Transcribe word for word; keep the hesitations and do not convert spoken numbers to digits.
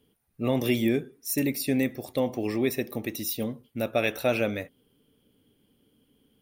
Landrieux, sélectionné pourtant pour jouer cette compétition, n'apparaîtra jamais.